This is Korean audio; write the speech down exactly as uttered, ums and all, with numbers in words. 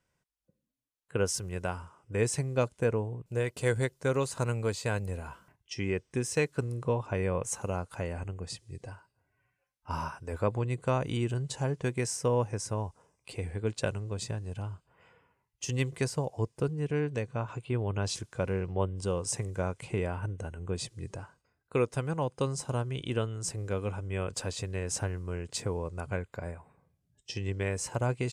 그렇습니다. 내 생각대로, 내 계획대로 사는 것이 아니라 주의 뜻에 근거하여 살아가야 하는 것입니다. 아, 내가 보니까 이 일은 잘 되겠어 해서 계획을 짜는 것이 아니라 주님께서 어떤 일을 내가 하기 원하실까를 먼저 생각해야 한다는 것입니다. 그렇다면 어떤 사람이 이런 생각을 하며 자신의 삶을 채워 나갈까요? 주님의 살아계신